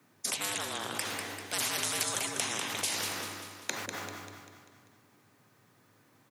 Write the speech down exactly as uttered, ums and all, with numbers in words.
Catalog, but had little impact.